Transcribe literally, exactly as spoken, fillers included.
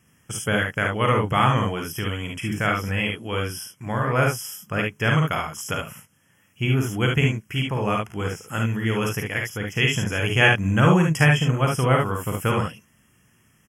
suspect that what Obama was doing in two thousand eight was more or less like demagogue stuff. He was whipping people up with unrealistic expectations that he had no intention whatsoever of fulfilling.